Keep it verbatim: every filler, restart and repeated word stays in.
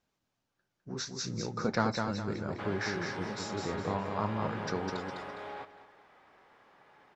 乌斯季纽克扎村委员会是俄罗斯联邦阿穆尔州的。